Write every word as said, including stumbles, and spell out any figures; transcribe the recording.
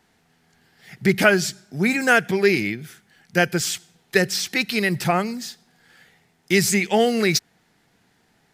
Because we do not believe that, the, that speaking in tongues is the only